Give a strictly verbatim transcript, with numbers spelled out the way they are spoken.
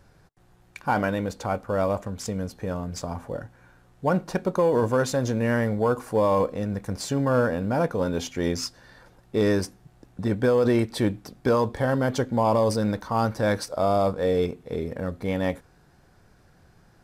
Hi, my name is Todd Perella from Siemens P L M Software. One typical reverse engineering workflow in the consumer and medical industries is the ability to build parametric models in the context of a, a, an organic